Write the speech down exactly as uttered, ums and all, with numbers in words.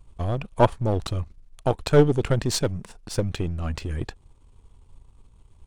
Off Malta, October the twenty-seventh, seventeen ninety-eight.